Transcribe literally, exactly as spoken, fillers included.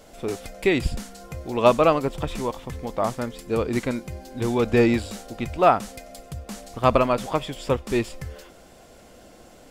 في الكيس، والغابره ما كتبقاش واقفه في مطعم، فهمتي؟ دابا اذا كان اللي هو دايز وكيطلع الغابره ما توقفش توصل في بيسي.